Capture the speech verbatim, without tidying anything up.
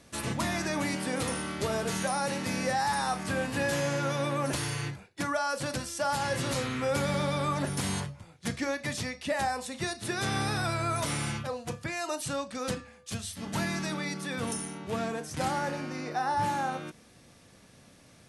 It's the way that we do when it's night in the afternoon. Your eyes are the size of the moon. You're good cause you can, so you do. And we're feeling so good, just the way that we do when it's night in the afternoon.